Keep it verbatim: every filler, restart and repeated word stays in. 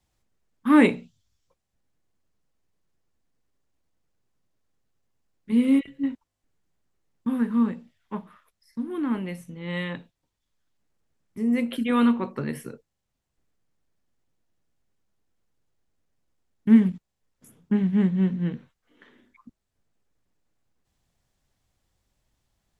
はい。えー、はいはい。あ、そうなんですね。全然気にはなかったです。うん。うんうんうん